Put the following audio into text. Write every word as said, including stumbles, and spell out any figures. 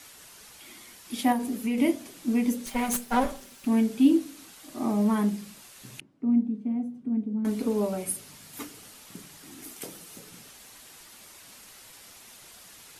Ich habe width width chest twenty-one. twenty chest twenty-one throw away.